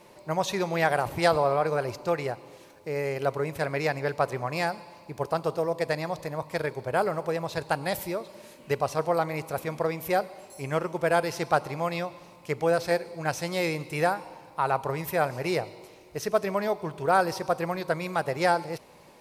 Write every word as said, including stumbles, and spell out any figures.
No hemos sido muy agraciados a lo largo de la historia eh, en la provincia de Almería a nivel patrimonial y, por tanto, todo lo que teníamos tenemos que recuperarlo. No podíamos ser tan necios de pasar por la administración provincial y no recuperar ese patrimonio que pueda ser una seña de identidad a la provincia de Almería. Ese patrimonio cultural, ese patrimonio también material.